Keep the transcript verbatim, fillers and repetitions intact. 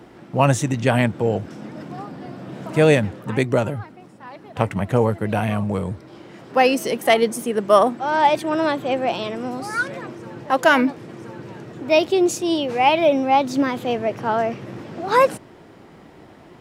Want to see the giant bull. Killian, the big brother. Talk to my coworker, Diane Wu. Why are you so excited to see the bull? Uh, it's one of my favorite animals. How come? They can see red, and red's my favorite color. What?